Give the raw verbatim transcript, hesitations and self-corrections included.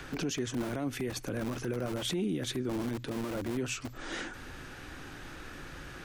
Nosotros sí es una gran fiesta, la hemos celebrado así y ha sido un momento maravilloso.